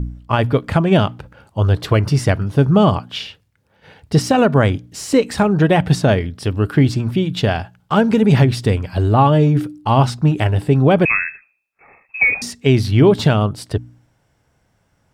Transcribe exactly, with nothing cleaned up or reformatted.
I've got coming up on the twenty-seventh of March. To celebrate six hundred episodes of Recruiting Future, I'm going to be hosting a live Ask Me Anything webinar. This is your chance to